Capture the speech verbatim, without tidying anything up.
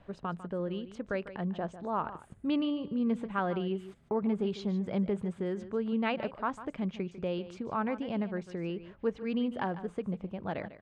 responsibility to break unjust laws. Many municipalities, organizations, and businesses will unite across the country today to honor the anniversary with readings of the significant letter.